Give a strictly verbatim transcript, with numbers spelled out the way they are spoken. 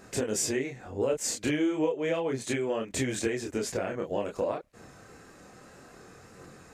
Tennessee. Let's do what we always do on Tuesdays at this time at one o'clock.